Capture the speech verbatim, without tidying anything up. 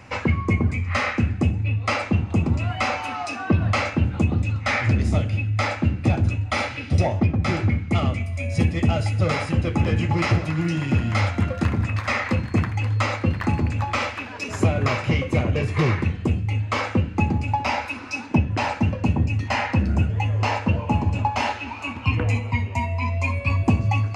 S'il te plaît, du bruit pour lui. Salah Keita, let's go.